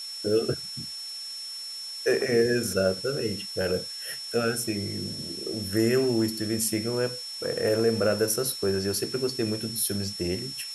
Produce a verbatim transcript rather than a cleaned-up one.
Eu- é- é, exatamente, cara. Então, assim, ver o Steven Seagal é, é lembrar dessas coisas. Eu sempre gostei muito dos filmes dele,